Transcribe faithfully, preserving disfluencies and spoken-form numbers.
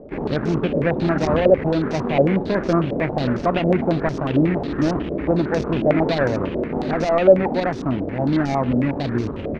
É como se eu estivesse na gaiola voando passarinho, soltando passarinho, cada noite com um passarinho, né? Que eu não posso soltar na gaiola. A gaiola é meu coração, é a minha alma, a minha cabeça.